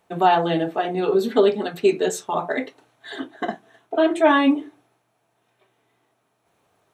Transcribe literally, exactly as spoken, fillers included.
the violin if I knew it was really going to be this hard. But I'm trying.